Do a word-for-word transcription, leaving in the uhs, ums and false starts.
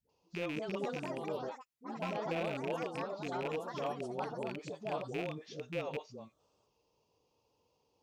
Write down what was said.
هو مش هداها اصلا.